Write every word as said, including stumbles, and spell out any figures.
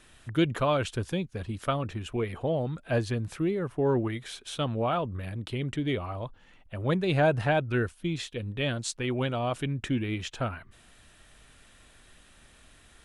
Good cause to think that he found his way home, as in three or four weeks some wild men came to the isle, and when they had had their feast and dance, they went off in two days' time.